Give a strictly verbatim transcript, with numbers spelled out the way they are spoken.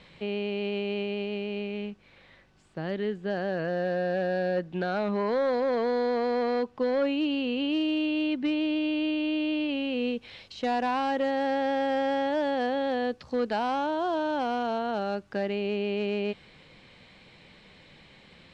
सरजद न हो कोई भी शरारत खुदा करे।